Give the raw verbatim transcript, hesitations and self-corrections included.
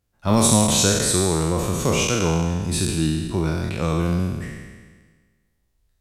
Han var snart sex år och var för första gången i sitt liv på väg över en mur.